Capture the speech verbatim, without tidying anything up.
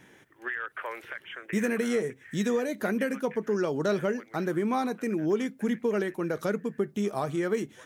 இதனிடையே இதுவரை கண்டெடுக்கப்பட்டுள்ள உடல்கள், அந்த விமானத்தின் ஒலி குறிப்புகளை கொண்ட கருப்பு பெட்டி ஆகியவை